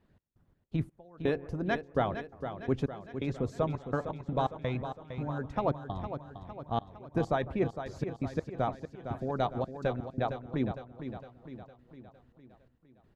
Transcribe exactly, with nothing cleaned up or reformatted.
He forwarded it to the next router, which in this case was somewhere owned by Warner Telecom. Uh, this I P is sixty-six dot four dot one seven dot three one.